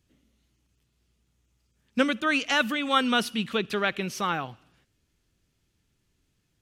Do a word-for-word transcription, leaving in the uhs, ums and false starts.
Number three, everyone must be quick to reconcile.